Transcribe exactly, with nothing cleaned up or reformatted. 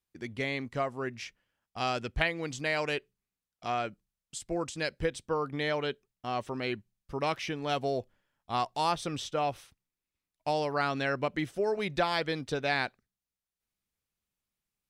the game coverage. Uh, the Penguins nailed it. Uh, Sportsnet Pittsburgh nailed it uh, from a production level. Uh, awesome stuff all around there. But before we dive into that,